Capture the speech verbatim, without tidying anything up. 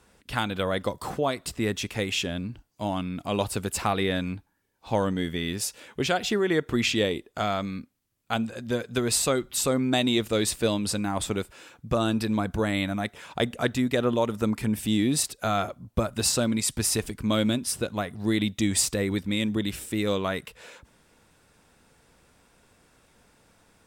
Canada, I got quite the education on a lot of Italian horror movies, which I actually really appreciate. Um, and the, there are so so many of those films are now sort of burned in my brain, and I I, I do get a lot of them confused. Uh, but there's so many specific moments that like really do stay with me and really feel like